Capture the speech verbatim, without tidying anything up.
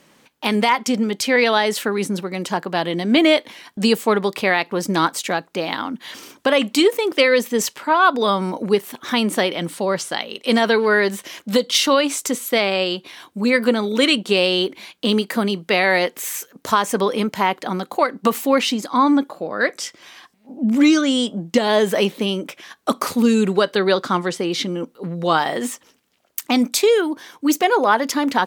And that didn't materialize for reasons we're going to talk about in a minute. The Affordable Care Act was not struck down. But I do think there is this problem with hindsight and foresight. In other words, the choice to say we're going to litigate Amy Coney Barrett's possible impact on the court before she's on the court really does, I think, occlude what the real conversation was. And two, we spent a lot of time talking